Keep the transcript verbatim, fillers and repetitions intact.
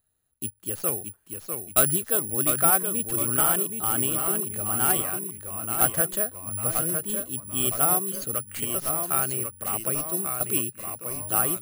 इत्यसौ इत्यसौ अधिकगोलिकाग्निचूर्णानि आनेतुं गमनाय अथ च वसन्ती इत्येतां सुरक्षितस्थाने प्रापयितुम् अपि दायित्वं